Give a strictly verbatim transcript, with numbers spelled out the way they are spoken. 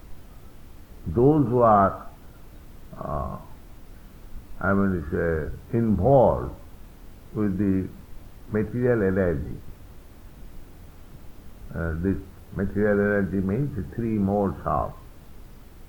those who are, uh, I mean, say, involved with the material energy. Uh, this material energy means the three modes of